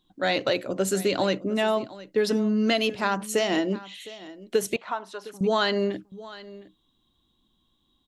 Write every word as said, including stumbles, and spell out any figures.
right? Like, oh, this is right. the only, this no, the only, there's no, many there's paths, many in. paths in. This becomes just this one, becomes one